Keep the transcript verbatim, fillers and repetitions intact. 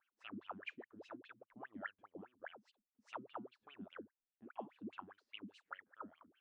sometimes she presented the poignard to one breast, sometimes to another, and oftentimes seemed to strike her out.